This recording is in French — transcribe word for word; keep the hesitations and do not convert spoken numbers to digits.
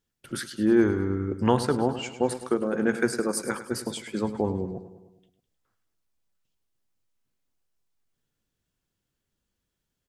Tout ce qui est... euh, Non, c'est bon. Je pense que la N F S et la C R T sont suffisants pour le moment.